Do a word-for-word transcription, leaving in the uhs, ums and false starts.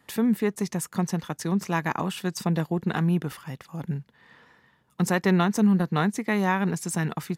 neunzehnhundertfünfundvierzig das Konzentrationslager Auschwitz von der Roten Armee befreit worden. Und seit den neunzehnhundertneunziger Jahren ist es ein offizielles